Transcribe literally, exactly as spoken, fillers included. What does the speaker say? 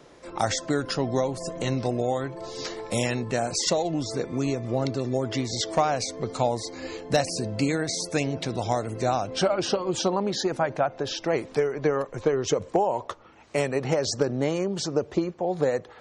our spiritual growth in the Lord, and uh, souls that we have won to the Lord Jesus Christ, because that's the dearest thing to the heart of God. So, so, so let me see if I got this straight. There, there, there's a book, and it has the names of the people that